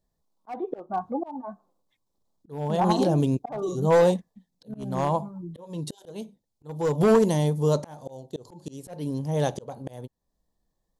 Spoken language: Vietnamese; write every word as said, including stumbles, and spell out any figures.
Ai biết được nào, đúng không nào? Đúng rồi, em nghĩ là Đấy. mình Ừ. thử thôi. Tại Ừ. vì nó Ừ. nếu mà mình chơi được ấy, nó vừa vui này, vừa tạo kiểu không khí gia đình hay là kiểu bạn bè